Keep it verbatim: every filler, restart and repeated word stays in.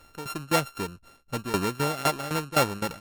for suggestion that the original outline of government